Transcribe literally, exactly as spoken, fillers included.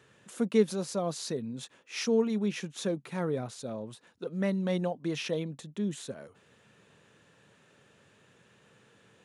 forgives us our sins, surely we should so carry ourselves that men may not be ashamed to do so.